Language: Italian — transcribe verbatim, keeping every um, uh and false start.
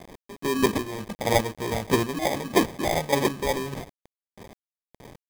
quello che non parlava con la